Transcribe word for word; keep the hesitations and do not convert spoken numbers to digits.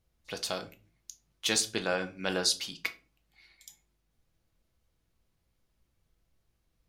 plateau, just below Miller's Peak.